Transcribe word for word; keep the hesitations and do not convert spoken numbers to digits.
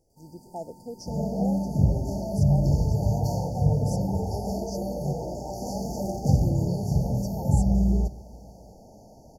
Do you do private coaching on it?